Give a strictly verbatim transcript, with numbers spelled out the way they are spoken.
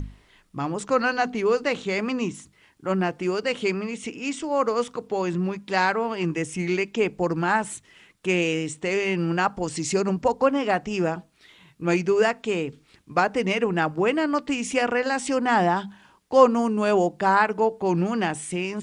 Vamos con los nativos de Géminis. Los nativos de Géminis y su horóscopo es muy claro en decirle que por más que esté en una posición un poco negativa, no hay duda que va a tener una buena noticia relacionada con un nuevo cargo, con un ascenso,